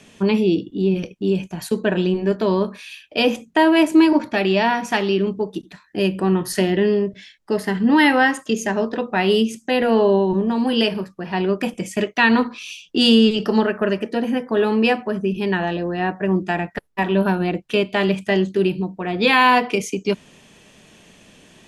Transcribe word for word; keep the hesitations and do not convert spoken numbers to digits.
y, y- y está súper lindo todo. Esta vez me gustaría salir un poquito, eh, conocer mm, cosas nuevas, quizás otro país, pero no muy lejos, pues algo que esté cercano. Y como recordé que tú eres de Colombia, pues dije, nada, le voy a preguntar a Carlos a ver qué tal está el turismo por allá, qué sitios